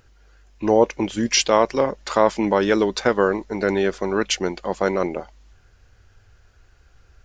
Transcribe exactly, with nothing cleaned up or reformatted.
Nord- und Südstaatler trafen bei Yellow Tavern in der Nähe von Richmond aufeinander.